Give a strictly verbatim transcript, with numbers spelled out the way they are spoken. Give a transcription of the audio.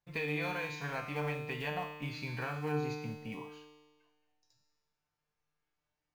El interior es relativamente llano y sin rasgos distintivos.